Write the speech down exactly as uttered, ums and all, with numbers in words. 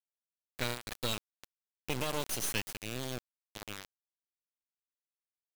как-то побороться с этим. Ну,